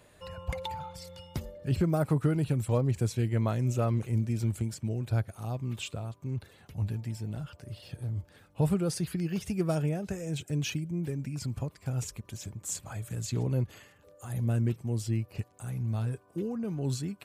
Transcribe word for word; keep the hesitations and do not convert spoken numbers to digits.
der Podcast. Ich bin Marco König und freue mich, dass wir gemeinsam in diesem Pfingstmontagabend starten und in diese Nacht. Ich ähm, hoffe, du hast dich für die richtige Variante entschieden, denn diesen Podcast gibt es in zwei Versionen. Einmal mit Musik, einmal ohne Musik.